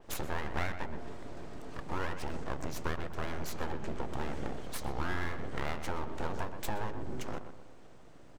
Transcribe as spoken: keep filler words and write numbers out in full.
It's a very random origin of these brainy plans that people believe in. It's a very gradual build up to it, to it.